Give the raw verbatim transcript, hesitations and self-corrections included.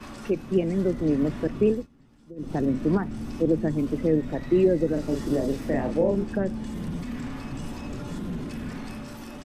que tienen los mismos perfiles del talento humano, de los agentes educativos, de las autoridades pedagógicas,